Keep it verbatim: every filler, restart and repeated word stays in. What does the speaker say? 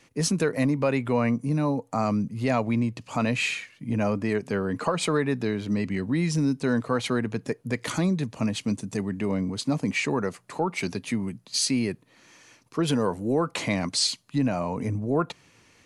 isn't there anybody going, you know, um, yeah, we need to punish, you know, they're, they're incarcerated. There's maybe a reason that they're incarcerated, but the, the kind of punishment that they were doing was nothing short of torture that you would see at prisoner of war camps, you know, in war.